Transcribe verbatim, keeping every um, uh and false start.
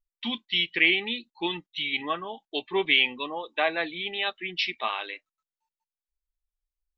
Tutti i treni continuano o provengono dalla linea principale.